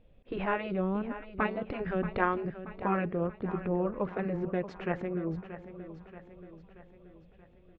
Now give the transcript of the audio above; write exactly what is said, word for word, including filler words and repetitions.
He hurried on, piloting her down the corridor to the door of Elizabeth's dressing room.